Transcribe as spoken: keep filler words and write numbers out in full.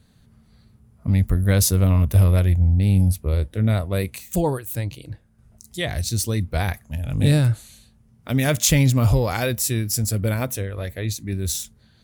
I mean, progressive, I don't know what the hell that even means, but they're not like... Forward thinking. Yeah, it's just laid back, man. I mean, yeah. I mean, I've changed my whole attitude since I've been out there. Like, I used to be this